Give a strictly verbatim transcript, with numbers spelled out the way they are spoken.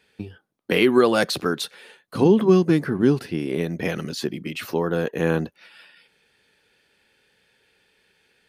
Bay Real Experts, Coldwell Banker Realty in Panama City Beach, Florida, and